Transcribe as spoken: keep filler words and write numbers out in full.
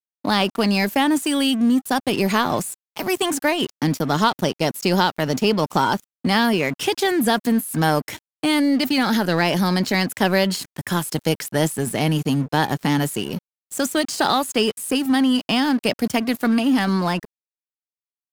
Like when your fantasy league meets up at your house. Everything's great until the hot plate gets too hot for the tablecloth. Now your kitchen's up in smoke. And if you don't have the right home insurance coverage, the cost to fix this is anything but a fantasy. So switch to Allstate, save money, and get protected from mayhem like